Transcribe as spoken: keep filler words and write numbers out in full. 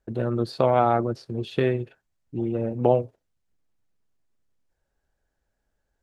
Dando só a água se mexer. E é bom.